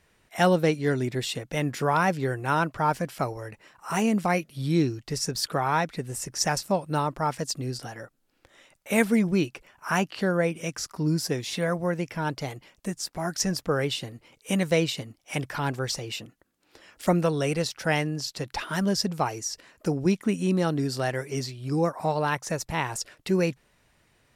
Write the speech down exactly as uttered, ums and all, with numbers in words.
elevate your leadership, and drive your nonprofit forward, I invite you to subscribe to the Successful Nonprofits newsletter. Every week, I curate exclusive, share-worthy content that sparks inspiration, innovation, and conversation. From the latest trends to timeless advice, the weekly email newsletter is your all-access pass to a